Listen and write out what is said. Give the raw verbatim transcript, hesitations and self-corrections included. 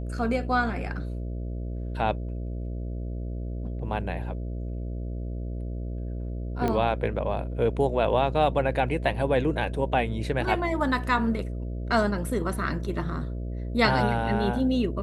เขาเรียกว่าอะไรอ่ะครับประมาณไหนครับหรือว่าเออเป็นแบบว่าเออพวกแบบว่าก็วรรณกรรมที่แต่งให้วัยรุ่นอ่านทั่วไปอย่างนี้ใช่ไหมครับไม่ไม่วรรณกรรมเด็กเออหนังสือภาษาอังกฤษอะค่ะอย่างอ่อันอย่างอันนี้าที่มีอยู่ก็